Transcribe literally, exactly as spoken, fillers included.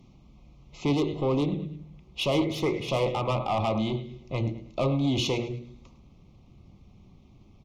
Philip Hoalim, Syed Sheikh Syed Ahmad Al-Hadi, and Ng Yi Sheng.